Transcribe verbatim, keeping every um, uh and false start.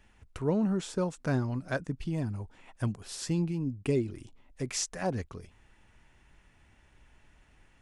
thrown herself down at the piano and was singing gaily, ecstatically.